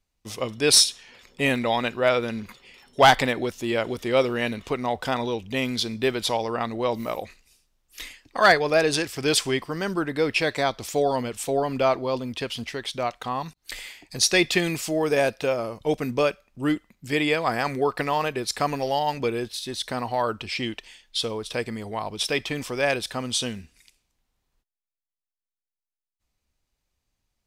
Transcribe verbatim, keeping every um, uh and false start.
of, of this end on it rather than whacking it with the uh, with the other end and putting all kind of little dings and divots all around the weld metal. Alright, well that is it for this week. Remember to go check out the forum at forum dot welding tips and tricks dot com, and stay tuned for that uh, open butt root video. I am working on it. It's coming along, but it's, it's kind of hard to shoot, so it's taking me a while. But stay tuned for that. It's coming soon.